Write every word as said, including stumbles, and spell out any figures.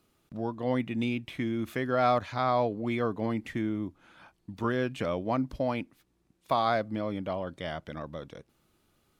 we're going to need to figure out how we are going to bridge a one point five million dollars gap in our budget.